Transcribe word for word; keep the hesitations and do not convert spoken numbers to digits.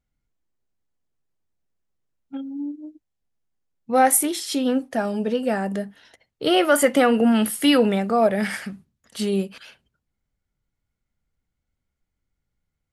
Hum. Vou assistir então, obrigada. E você tem algum filme agora? De.